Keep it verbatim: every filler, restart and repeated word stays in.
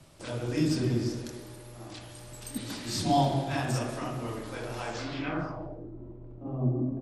I believe to these, uh, these small pans up front where we play the high G minor. Um,